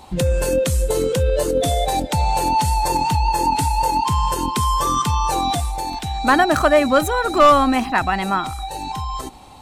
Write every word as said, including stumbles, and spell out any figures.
به نام خدای بزرگ و مهربان ما.